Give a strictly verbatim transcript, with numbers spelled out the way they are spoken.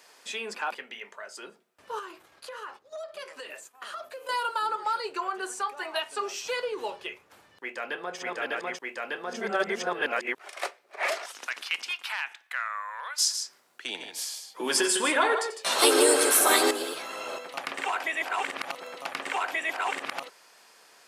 Machines can be impressive. My God, look at this! How can that amount of money go into something that's so shitty looking? Redundant much, redundant much, redundant much, redundant much. The kitty cat goes... Penis. Who is his sweetheart? I knew you'd find me. Fuck is it now? Fuck is it now?